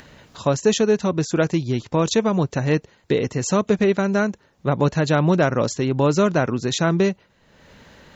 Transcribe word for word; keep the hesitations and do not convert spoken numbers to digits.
خواسته شده تا به صورت یکپارچه و متحد به اعتصاب بپیوندند و با تجمع در راستای بازار در روز شنبه